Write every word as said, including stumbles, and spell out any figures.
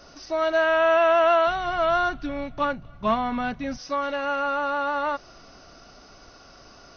الصلاة قد قامت الصلاة.